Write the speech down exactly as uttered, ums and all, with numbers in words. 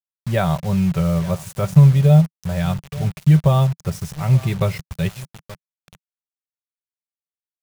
Ja, und äh, was ist das nun wieder? Naja, trunkierbar, das ist Angebersprech.